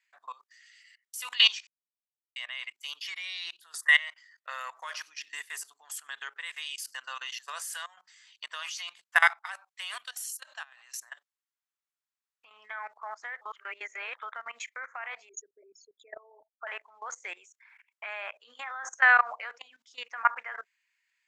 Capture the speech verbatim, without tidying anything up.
Se o cliente né, ele tem direitos, né, uh, o Código de Defesa do Consumidor prevê isso dentro da legislação, então a gente tem que estar atento a esses detalhes, né? Sim, não, com certeza, Luiz, é totalmente por fora disso, por isso que eu falei com vocês. É, em relação, eu tenho que tomar cuidado